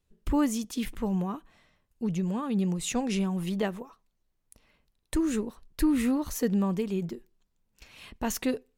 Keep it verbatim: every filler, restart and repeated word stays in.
positive pour moi, ou du moins une émotion que j'ai envie d'avoir. Toujours, toujours se demander les deux. Parce que